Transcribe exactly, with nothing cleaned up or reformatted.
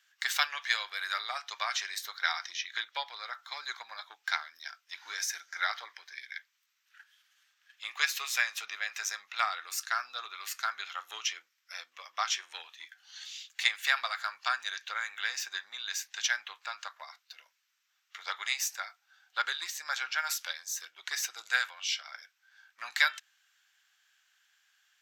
che fanno piovere dall'alto baci aristocratici che il popolo raccoglie come una cuccagna di cui essere grato al potere. In questo senso diventa esemplare lo scandalo dello scambio tra voci e, eh, baci e voti, che infiamma la campagna elettorale inglese del millesettecentottantaquattro. Protagonista? La bellissima Georgiana Spencer, duchessa del Devonshire, nonché